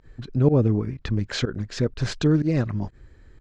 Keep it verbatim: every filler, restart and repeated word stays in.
no other way to make certain except to stir the animal.